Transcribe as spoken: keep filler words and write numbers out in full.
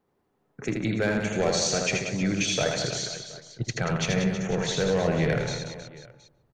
The event was such a huge success, it continued for several years.